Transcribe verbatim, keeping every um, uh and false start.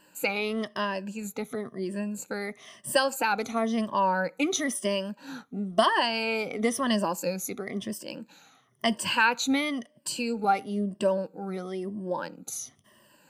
saying uh, these different reasons for self-sabotaging are interesting, but this one is also super interesting. Attachment to what you don't really want.